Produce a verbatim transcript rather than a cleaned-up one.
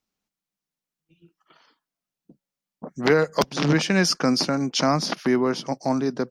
Where observation is concerned, chance favors only the